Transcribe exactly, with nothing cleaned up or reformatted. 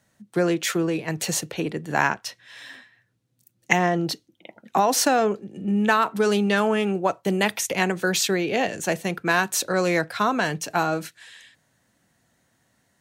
really, truly anticipated that. And also not really knowing what the next anniversary is. I think Matt's earlier comment of